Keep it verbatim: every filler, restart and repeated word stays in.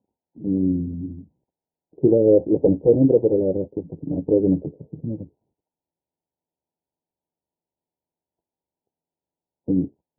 Mm, sí, lo, lo pensé el nombre, pero la verdad es que pues, no creo que no escuché ese nombre. Sí.